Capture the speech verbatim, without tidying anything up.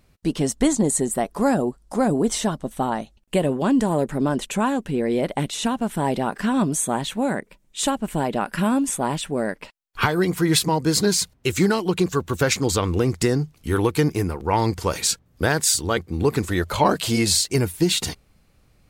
Because businesses that grow, grow with Shopify. Get a one dollar per month trial period at shopify.com slash work. Shopify.com slash work. Hiring for your small business? If you're not looking for professionals on LinkedIn, you're looking in the wrong place. That's like looking for your car keys in a fish tank.